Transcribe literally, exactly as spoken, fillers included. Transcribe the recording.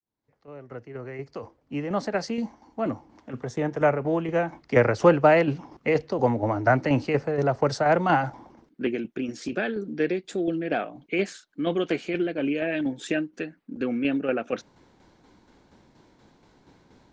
del retiro que dictó. Y de no ser así, bueno, el presidente de la República, que resuelva él esto como comandante en jefe de las Fuerzas Armadas, de que el principal derecho vulnerado es no proteger la calidad de denunciante de un miembro de la Fuerza